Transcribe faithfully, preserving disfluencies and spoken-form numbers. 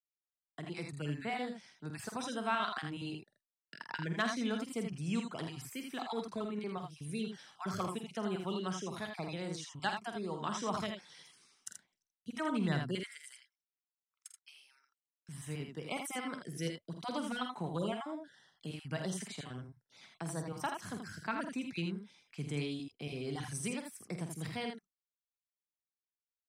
אני אתבלבל, ובסופו של דבר אני, המנה שלי לא תצא בדיוק, אני אוסיף לה עוד כל מיני מרכיבים, או לחלופין פתאום אני אבוא לי משהו אחר, כנראה איזשהו דקטרי או משהו אחר, פתאום אני מאבדת את זה. ובעצם זה אותו דבר קורה לנו בעסק שלנו. אז אני רוצה לתת לכם כמה טיפים כדי להחזיר את עצמכם